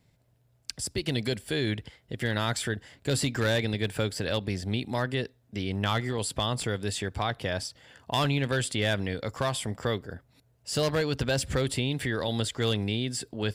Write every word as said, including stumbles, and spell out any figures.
Speaking of good food, if you're in Oxford, go see Greg and the good folks at L B's Meat Market, the inaugural sponsor of this year's podcast, on University Avenue, across from Kroger. Celebrate with the best protein for your Ole Miss grilling needs with